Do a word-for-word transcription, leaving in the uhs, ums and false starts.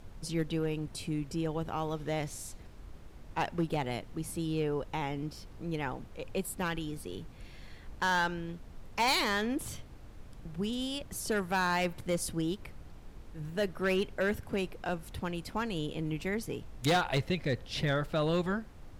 you're doing to deal with all of this. Uh, we get it. We see you, and, you know, it, it's not easy. Um, and we survived this week the great earthquake of twenty twenty in New Jersey. Yeah, I think a chair fell over.